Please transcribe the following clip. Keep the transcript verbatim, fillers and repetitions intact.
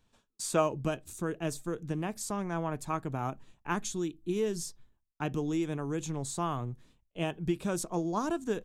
So, but for as for the next song that I want to talk about actually is, I believe, an original song. And because a lot of the